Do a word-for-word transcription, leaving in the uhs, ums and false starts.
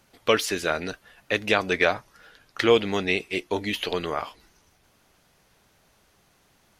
Paul Cézanne, Edgar Degas, Claude Monet et Auguste Renoir.